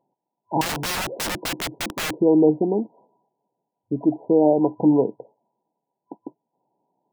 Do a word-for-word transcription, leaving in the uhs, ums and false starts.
Are there some superficial measurements you could share I'm a convert?